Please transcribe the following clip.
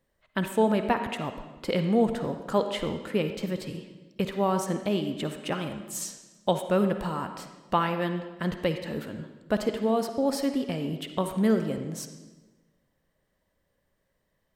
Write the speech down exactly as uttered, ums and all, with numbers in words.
and form a backdrop to immortal cultural creativity. It was an age of giants, of Bonaparte, Byron, and Beethoven, but it was also the age of millions.